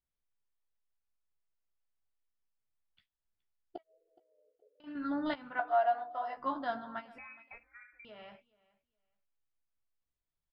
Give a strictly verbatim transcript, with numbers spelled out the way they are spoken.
Não lembro agora, não tô recordando, mas é.